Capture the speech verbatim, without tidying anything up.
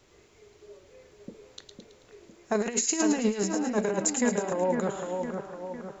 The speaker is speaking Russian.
агрессивные езда на городских дорогах